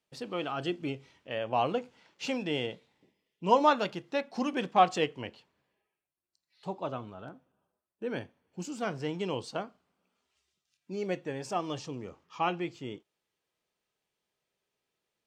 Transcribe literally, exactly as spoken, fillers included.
Böyle acayip bir e, varlık. Şimdi normal vakitte kuru bir parça ekmek tok adamlara, değil mi? Hususen zengin olsa nimet derecesi anlaşılmıyor. Halbuki